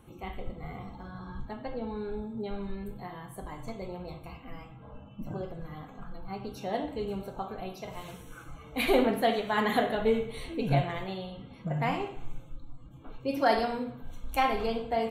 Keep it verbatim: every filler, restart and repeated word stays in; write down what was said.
Ca thể na tất tất nhung nhung sờ bài chất đây nhung nhà cả hai vừa tầm nào đằng hai cái chớn cứ nhung support ai chết hai mình sơ dịp ba nào có bi bị kẹo mà nè và tái vì thừa nhung ca để dân tới